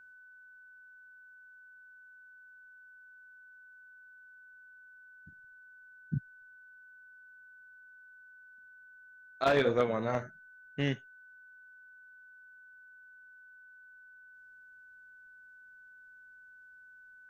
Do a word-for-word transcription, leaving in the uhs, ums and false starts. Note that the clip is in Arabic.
ايوه طبعا، ها. مم.